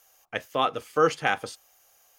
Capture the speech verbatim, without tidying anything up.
I thought the first half of